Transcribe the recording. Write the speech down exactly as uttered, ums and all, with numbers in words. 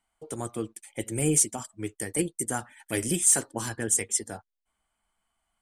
ootamatult, et mees ei tahtnud mitte deitida, vaid lihtsalt vahepeal seksida.